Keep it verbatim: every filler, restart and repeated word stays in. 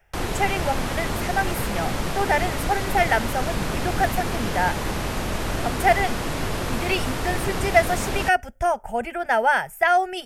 차량 왕분은 사망했으며 또 다른 서른 살 남성은 위독한 상태입니다. 경찰은 이들이 인근 술집에서 시비가 붙어 거리로 나와 싸움이